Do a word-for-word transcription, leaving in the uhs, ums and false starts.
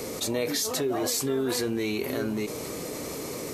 next to the snooze and the and the